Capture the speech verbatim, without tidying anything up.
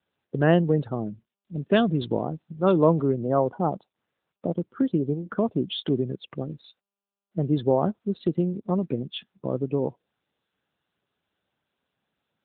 The man went home and found his wife no longer in the old hut, but a pretty little cottage stood in its place, and his wife was sitting on a bench by the door.